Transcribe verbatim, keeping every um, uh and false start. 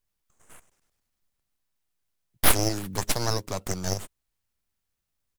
Sí, de hecho no lo platiné.